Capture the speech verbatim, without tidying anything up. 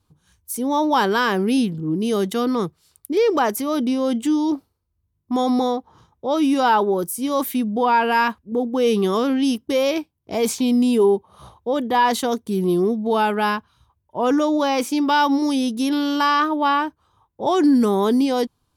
tí wọ́n wà láàrin ìlú ní ọjọ́ náà. Ní ìgbà tí ó di ojú mọ́mọ́, ó yọ àwọ̀ tí ó fi bo ara. Gbogbo èèyàn rí i pé ẹṣin ni o. Ó da aṣọ kìnnìún bo ara. Olówó ẹṣin bá mú igi ńlá wá, ó nà án ní ọjọ́